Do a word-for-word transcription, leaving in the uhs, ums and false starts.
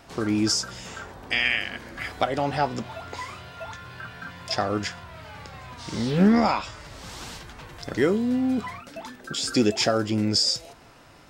Freeze. But I don't have the charge. There we go. Just do the chargings.